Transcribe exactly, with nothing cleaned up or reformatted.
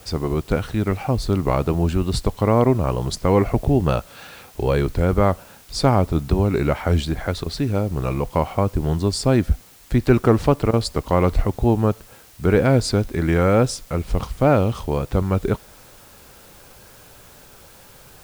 سبب التأخير الحاصل بعدم وجود استقرار على مستوى الحكومة. ويتابع سعت الدول إلى حشد حصصها من اللقاحات منذ الصيف. في تلك الفترة استقالت حكومة برئاسة إلياس الفخفاخ وتمت